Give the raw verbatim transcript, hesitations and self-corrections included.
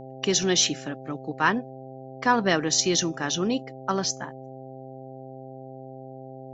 que és una xifra preocupant, cal veure si és un cas únic a l'Estat.